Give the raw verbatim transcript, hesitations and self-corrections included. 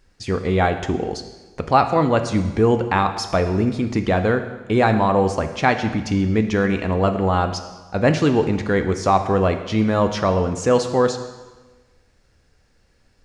your A I tools. The platform lets you build apps by linking together A I models like ChatGPT, Midjourney, and Eleven Labs. Eventually will integrate with software like Gmail, Trello, and Salesforce.